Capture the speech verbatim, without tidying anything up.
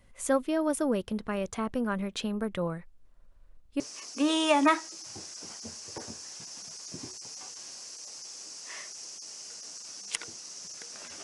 Sylvia was awakened by a tapping on her chamber door. Diana!